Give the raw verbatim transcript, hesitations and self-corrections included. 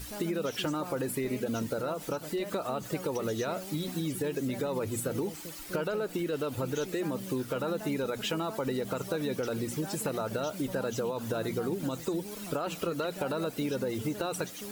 ತೀರ ರಕ್ಷಣಾ ಪಡೆ ಸೇರಿದ ನಂತರ ಪ್ರತ್ಯೇಕ ಆರ್ಥಿಕ ವಲಯ ಇಇಝೆಡ್ ನಿಗಾ ವಹಿಸಲು ಕಡಲ ತೀರದ ಭದ್ರತೆ ಮತ್ತು ಕಡಲ ತೀರ ರಕ್ಷಣಾ ಪಡೆಯ ಕರ್ತವ್ಯಗಳಲ್ಲಿ ಸೂಚಿಸಲಾದ ಇತರ ಜವಾಬ್ದಾರಿಗಳು ಮತ್ತು ರಾಷ್ಟ್ರದ ಕಡಲ ತೀರದ ಹಿತಾಸಕ್ತಿ